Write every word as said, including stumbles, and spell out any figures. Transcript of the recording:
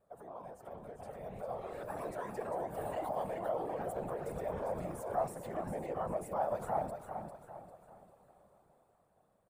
Everyone has been good to Danville. Attorney General Kwame Raoul has been great to Danville. He's prosecuted many of our most violent crimes.